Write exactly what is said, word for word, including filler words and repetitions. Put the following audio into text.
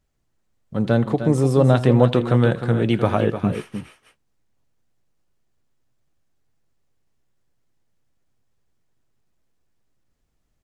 Und dann Und gucken dann sie so gucken nach sie dem so nach Motto, dem können wir, Motto, können können wir wir, die können wir die behalten? behalten?